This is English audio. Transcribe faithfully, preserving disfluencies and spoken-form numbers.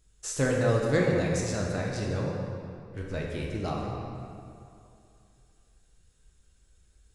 Turned out very nice sometimes, you know, replied Katy, laughing.